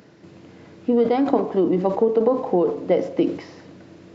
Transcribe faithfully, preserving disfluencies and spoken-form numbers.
he will then conclude with a quotable quote that sticks